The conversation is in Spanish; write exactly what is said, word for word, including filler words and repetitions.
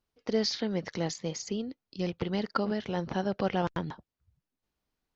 tres remezclas de "Sin" y el primer cover lanzado por la banda.